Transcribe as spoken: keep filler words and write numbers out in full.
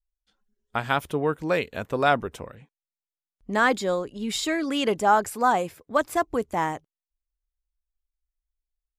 I have to work late at the laboratory. Nigel, you sure lead a dog's life. What's up with that?